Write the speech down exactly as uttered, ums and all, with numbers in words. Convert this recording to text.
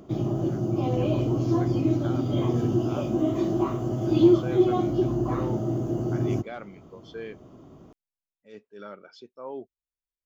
arriesgarme. Entonces, este, la verdad sí he estado